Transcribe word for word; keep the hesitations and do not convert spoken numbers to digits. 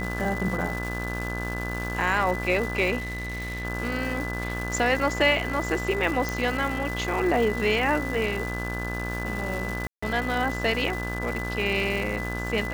cada temporada. Ah, ok, ok. Mm, Sabes, no sé, no sé si me emociona mucho la idea de como una nueva serie, porque siento